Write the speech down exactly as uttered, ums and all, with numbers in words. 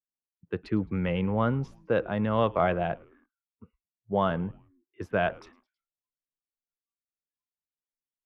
The two main ones that I know of are that one is that